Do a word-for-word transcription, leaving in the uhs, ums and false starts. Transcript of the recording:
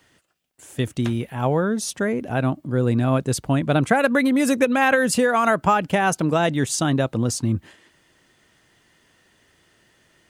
fifty hours straight. I don't really know at this point, but I'm trying to bring you music that matters here on our podcast. I'm glad you're signed up and listening.